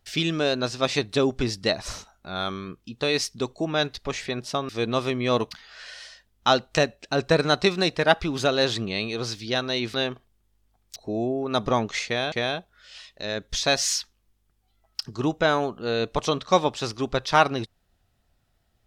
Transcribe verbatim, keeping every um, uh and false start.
Film nazywa się Dope is Death um, i to jest dokument poświęcony w Nowym Jorku alter, alternatywnej terapii uzależnień rozwijanej w na Bronxie e, przez grupę, e, początkowo przez grupę czarnych